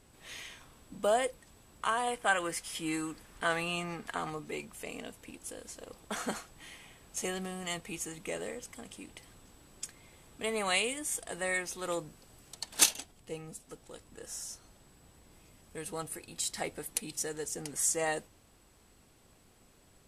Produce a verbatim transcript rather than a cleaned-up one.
But I thought it was cute. I mean, I'm a big fan of pizza, so Sailor Moon and pizza together, it's kind of cute. But anyways, there's little things that look like this. There's one for each type of pizza that's in the set.